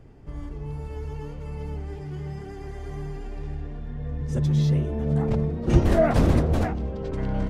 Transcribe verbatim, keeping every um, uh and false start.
Such a shame.